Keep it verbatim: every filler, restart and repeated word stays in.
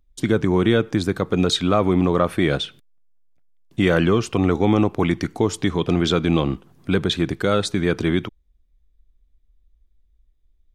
στην κατηγορία της δεκαπεντασυλλάβου υμνογραφίας ή αλλιώς τον λεγόμενο πολιτικό στίχο των Βυζαντινών. Βλέπε σχετικά στη διατριβή του